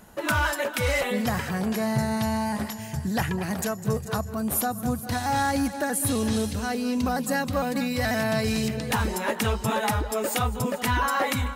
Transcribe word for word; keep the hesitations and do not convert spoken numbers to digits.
लहंगा लहंगा जब अपन सब उठाई त सुन भाई मजा बड़ी आई। लहंगा जब अपन सब उठाई